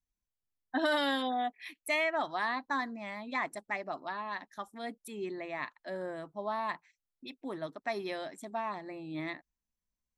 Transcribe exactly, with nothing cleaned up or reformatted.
เออเจ๊แบบว่าตอนเนี้ยอยากจะไปแบบว่า cover จีนเลยอ่ะเออเพราะว่าญี่ปุ่นเราก็ไปเยอะใช่ป่ะอะไรอย่างเงี้ย